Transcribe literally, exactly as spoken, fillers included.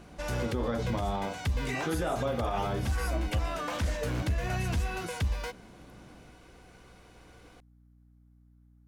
ご紹介します。それじゃあバイバイ。